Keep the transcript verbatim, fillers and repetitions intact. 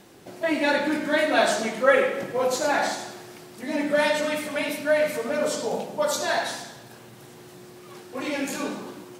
Hey, you got a good grade last week. Great. What's next? You're going to graduate from eighth grade, from middle school. What's next? What are you going to do?